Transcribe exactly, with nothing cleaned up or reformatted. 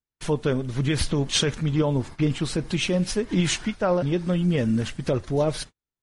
kwotę dwudziestu trzech milionów pięciuset tysięcy i szpital jednoimienny, szpital puławski.